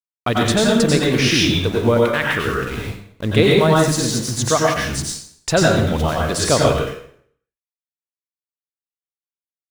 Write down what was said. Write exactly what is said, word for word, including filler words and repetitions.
I determined to make a machine that would work accurately, and gave my assistants instructions, telling them what I had discovered.